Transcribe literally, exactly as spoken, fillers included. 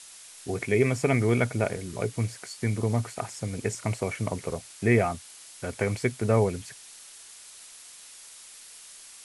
وتلاقيه مثلا بيقول لك لا الايفون ستاشر برو ماكس احسن من الاس خمسة وعشرين الترا. ليه يا عم؟ ده انت مسكت ده ولا مسكت؟